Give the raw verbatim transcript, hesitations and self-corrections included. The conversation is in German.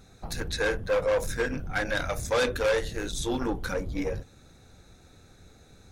startete daraufhin eine erfolgreiche Solokarriere.